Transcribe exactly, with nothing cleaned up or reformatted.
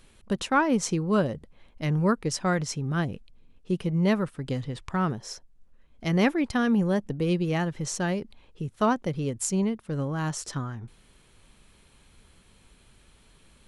But try as he would, and work as hard as he might, he could never forget his promise. And every time he let the baby out of his sight, he thought that he had seen it for the last time.